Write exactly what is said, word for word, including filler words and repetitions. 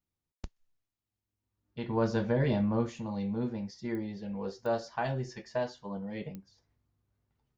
It was a very emotionally moving series and was thus highly successful in ratings.